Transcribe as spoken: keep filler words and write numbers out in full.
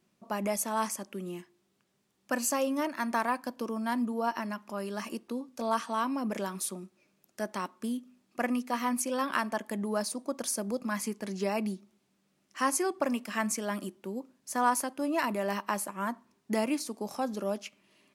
pada salah satunya. Persaingan antara keturunan dua anak Qoilah itu telah lama berlangsung, tetapi pernikahan silang antar kedua suku tersebut masih terjadi. Hasil pernikahan silang itu salah satunya adalah As'ad dari suku Khazraj